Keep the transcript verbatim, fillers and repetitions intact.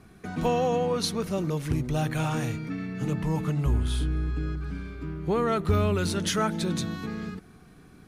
Pose with a lovely black eye and a broken nose, where a girl is attracted